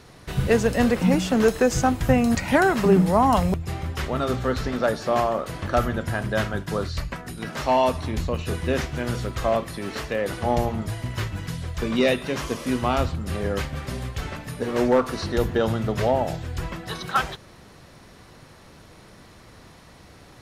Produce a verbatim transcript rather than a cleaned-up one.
is an indication that there's something terribly wrong. One of the first things I saw covering the pandemic was the call to social distance, a call to stay at home. But yet, just a few miles from here, there were workers still building the wall. This country